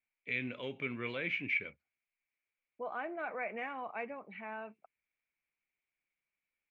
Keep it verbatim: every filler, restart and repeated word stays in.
in open relationship? Well, I'm not right now. I don't have